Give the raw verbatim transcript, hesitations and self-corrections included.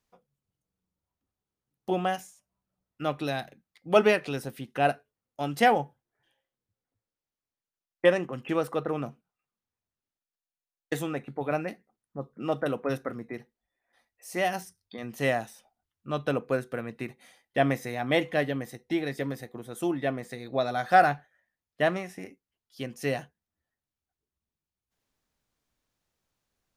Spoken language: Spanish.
Pumas no cla vuelve a clasificar onceavo. Pierden con Chivas cuatro uno. Es un equipo grande, no no te lo puedes permitir. Seas quien seas, no te lo puedes permitir. Llámese América, llámese Tigres, llámese Cruz Azul, llámese Guadalajara, llámese quien sea.